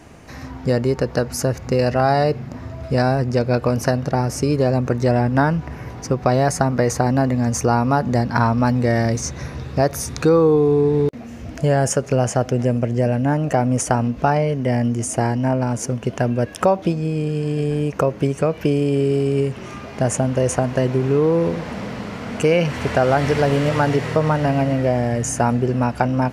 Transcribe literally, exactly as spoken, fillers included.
Jadi tetap safety ride ya, jaga konsentrasi dalam perjalanan supaya sampai sana dengan selamat dan aman guys. Let's go. Ya, setelah satu jam perjalanan kami sampai dan di sana langsung kita buat kopi, kopi, kopi. Kita santai-santai dulu. Oke, kita lanjut lagi nikmati pemandangannya guys sambil makan-makan.